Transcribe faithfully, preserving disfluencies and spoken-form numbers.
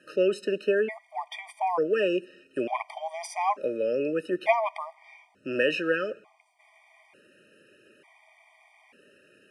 close to the carrier or too far away, you'll want to pull this out along with your caliper, measure out,